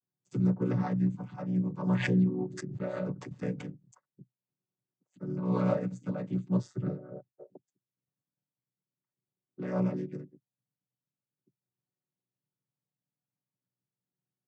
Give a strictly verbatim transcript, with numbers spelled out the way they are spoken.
كنا كل قاعدين فرحانين وطعمها حلو وبتتباع وبتتاكل. فاللي هو لأ الأكل في مصر لا يعلى عليه كده كده.